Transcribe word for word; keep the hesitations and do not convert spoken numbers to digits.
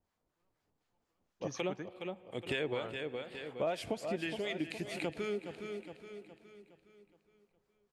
Barcola? Barcola? Ok, ouais. Ouais, ouais. Ouais, je pense que les gens ils le critiquent un peu.